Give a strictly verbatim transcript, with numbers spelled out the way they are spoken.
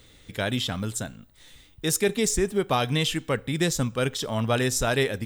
ਅਧਿਕਾਰੀ ਸ਼ਾਮਲ ਸਨ। ਇਸ ਕਰਕੇ ਸਿਹਤ ਵਿਭਾਗ ਨੇ ਸ਼੍ਰੀ ਭੱਟੀ ਦੇ ਸੰਪਰਕ 'ਚ ਆਉਣ ਵਾਲੇ ਸਾਰੇ